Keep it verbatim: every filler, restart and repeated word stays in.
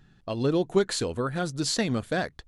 A little quicksilver has the same effect.